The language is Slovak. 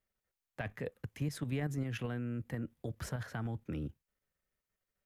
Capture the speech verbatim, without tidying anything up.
tak tie sú viac než len ten obsah samotný.